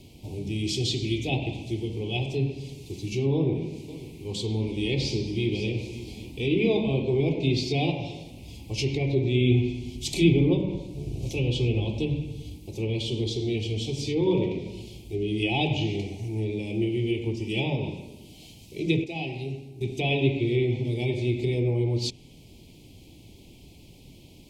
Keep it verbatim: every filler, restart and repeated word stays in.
di sensibilità che tutti voi provate tutti i giorni, il vostro modo di essere, di vivere. E io come artista ho cercato di scriverlo attraverso le note, attraverso queste mie sensazioni, nei miei viaggi, nel mio vivere quotidiano, i dettagli, dettagli che magari ti creano emozioni.